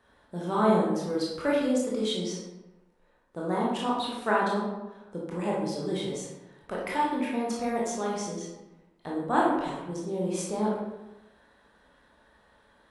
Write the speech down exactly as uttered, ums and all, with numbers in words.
The viands were as pretty as the dishes. The lamb chops were fragile, the bread was delicious, but cut in transparent slices, and the butter pat was nearly stout.